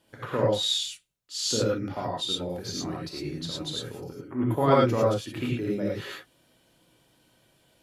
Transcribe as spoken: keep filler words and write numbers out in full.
across certain parts of society and so on and so forth that require the drives to keep being made.